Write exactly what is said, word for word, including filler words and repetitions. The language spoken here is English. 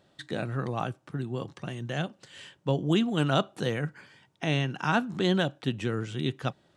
She's got her life pretty well planned out. But we went up there, and I've been up to Jersey a couple